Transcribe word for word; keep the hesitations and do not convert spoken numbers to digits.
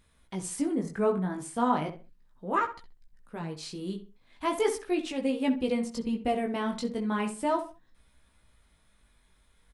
As soon as Grognon saw it, "What!" cried she, "has this creature the impudence to be better mounted than myself?